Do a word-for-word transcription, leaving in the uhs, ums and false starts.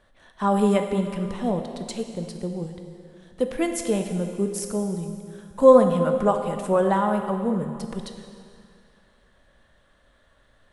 how he had been compelled to take them to the wood. The prince gave him a good scolding, calling him a blockhead for allowing a woman to put